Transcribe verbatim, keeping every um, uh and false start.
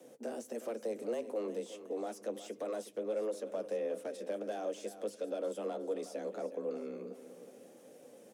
Da, asta e foarte... N-ai cum, deci cu mască și pe nas și pe gură nu se poate face treaba, dar au și spus că doar în zona gurii se ia în calcul un